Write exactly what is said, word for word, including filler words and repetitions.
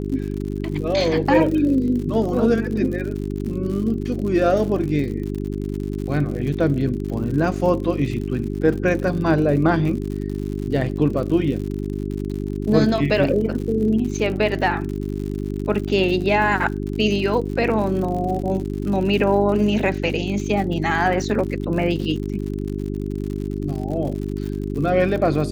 No, pero no, uno debe tener mucho cuidado porque, bueno, ellos también ponen la foto y si tú interpretas mal la imagen, ya es culpa tuya. No, no, pero Porque, eso sí, sí es verdad, porque ella pidió, pero no, no miró ni referencia ni nada de eso, lo que tú me dijiste. no, una vez le pasó así.